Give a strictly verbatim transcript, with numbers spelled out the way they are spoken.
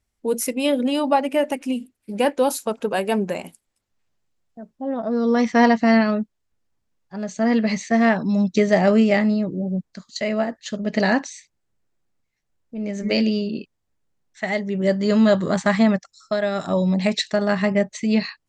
وتسيبيه يغليه وبعد كده تاكليه. بجد وصفة بتبقى جامدة يعني. طب حلو أوي والله، سهلة فعلا أوي. أنا الصراحة اللي بحسها منقذة أوي يعني، ومبتاخدش أي وقت، شوربة العدس بالنسبة مم. لي في قلبي بجد. يوم ما ببقى صاحية متأخرة أو ملحقتش أطلع حاجة تسيح،